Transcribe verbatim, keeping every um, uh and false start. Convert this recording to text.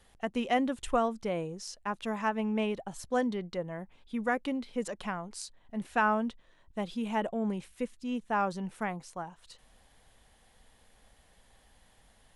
At the end of twelve days, after having made a splendid dinner, he reckoned his accounts and found that he had only fifty thousand francs left.